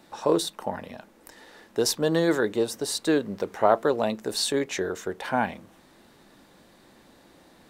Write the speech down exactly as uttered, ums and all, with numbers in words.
host cornea. This maneuver gives the student the proper length of suture for tying.